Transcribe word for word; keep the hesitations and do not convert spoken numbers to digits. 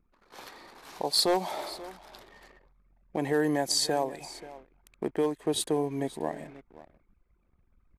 Also, When Harry Met Sally with Billy Crystal and Meg Ryan.